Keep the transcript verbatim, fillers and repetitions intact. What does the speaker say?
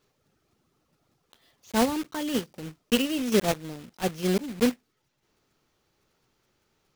салам алейкум переведи родной один рубль